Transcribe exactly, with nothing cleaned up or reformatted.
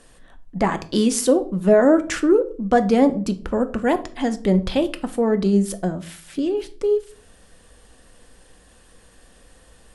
That is so very true, but then the portrait has been taken for this uh, fifty